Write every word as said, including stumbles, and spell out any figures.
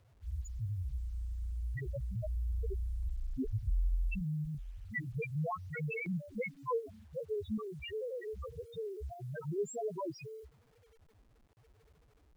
Celebration.